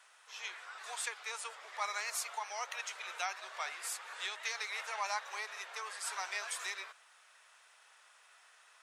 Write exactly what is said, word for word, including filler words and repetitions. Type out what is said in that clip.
Com certeza o paranaense com a maior credibilidade no país, e eu tenho a alegria de trabalhar com ele, de ter os ensinamentos dele.